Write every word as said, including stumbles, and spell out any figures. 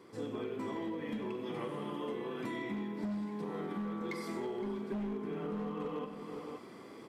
За больною ранит, только Господь любя.